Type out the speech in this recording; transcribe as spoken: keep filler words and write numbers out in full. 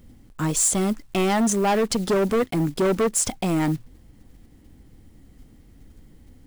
I sent Anne's letter to Gilbert and Gilbert's to Anne.